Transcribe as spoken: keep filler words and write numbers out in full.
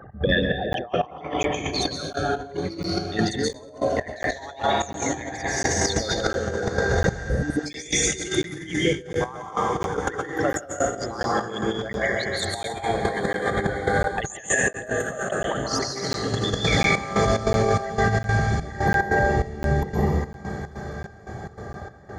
bed. I jogged and zero X, Y, Z axis.